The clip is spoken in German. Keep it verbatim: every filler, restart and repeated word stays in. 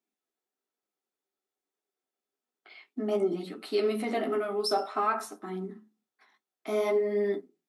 Männlich, okay. Mir fällt dann immer nur Rosa Parks ein. Ähm